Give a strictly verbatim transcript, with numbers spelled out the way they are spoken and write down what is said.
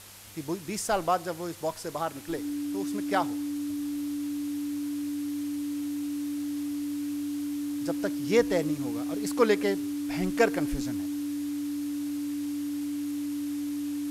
कि बीस साल बाद जब वो इस बॉक्स से बाहर निकले तो उसमें क्या हो। जब तक ये तय नहीं होगा, और इसको लेके भयंकर कंफ्यूजन है।